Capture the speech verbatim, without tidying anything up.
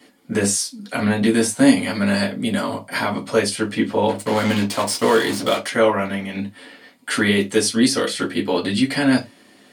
this I'm going to do this thing. I'm going to, you know, have a place for people, for women to tell stories about trail running and create this resource for people. Did you kind of